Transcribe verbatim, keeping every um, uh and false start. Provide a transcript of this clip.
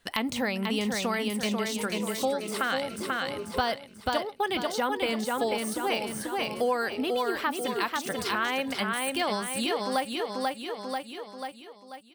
entering, entering the insurance, the insurance industry, industry full time, time, but but don't want to jump in jump full in, swing, swing, or maybe or you have maybe some you extra have some time, time and skills. You like you like you like you like you like you.